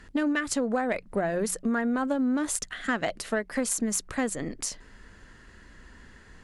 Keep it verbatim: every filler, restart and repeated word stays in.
No matter where it grows, my mother must have it for a Christmas present.